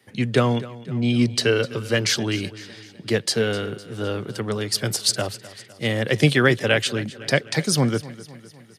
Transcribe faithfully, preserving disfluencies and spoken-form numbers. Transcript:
You don't need to eventually get to the the really expensive stuff. And I think you're right that actually tech, tech is one of the